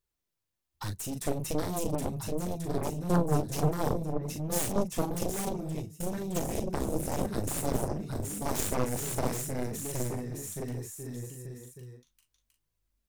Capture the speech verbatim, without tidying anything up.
T twenty-nine, T twenty-nine, twenty-nine, twenty-nine, twenty-nine, twenty-nine, twenty-nine,